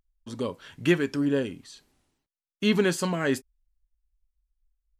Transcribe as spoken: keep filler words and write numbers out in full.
go. Give it three days. Even if somebody's